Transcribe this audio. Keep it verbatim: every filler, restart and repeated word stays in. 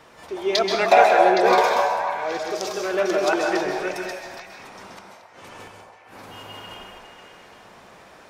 तो ये है बुलेट का साइलेंसर और इसको सबसे पहले हम लगा लेते हैं।